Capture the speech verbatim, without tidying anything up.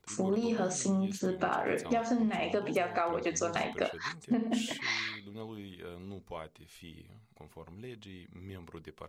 福利和薪资吧，要是哪一个比较高，我就做哪一个。